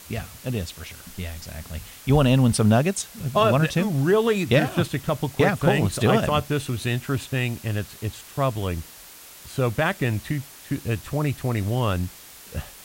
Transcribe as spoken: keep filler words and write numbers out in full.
Yeah, it is for sure. Yeah, exactly. You want to end with some nuggets? Uh, One or two? Really? Yeah. There's just a couple quick yeah, things. Cool. Let's do I it. thought this was interesting, and it's it's troubling. So back in two, two, uh, twenty twenty-one,